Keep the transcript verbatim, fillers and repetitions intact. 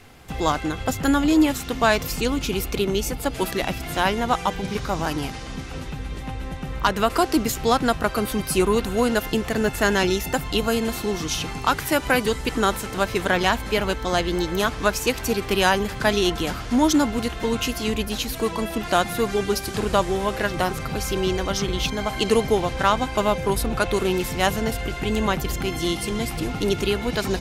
Платно. Постановление вступает в силу через три месяца после официального опубликования. Адвокаты бесплатно проконсультируют воинов-интернационалистов и военнослужащих. Акция пройдет пятнадцатого февраля в первой половине дня во всех территориальных коллегиях. Можно будет получить юридическую консультацию в области трудового, гражданского, семейного, жилищного и другого права по вопросам, которые не связаны с предпринимательской деятельностью и не требуют ознакомления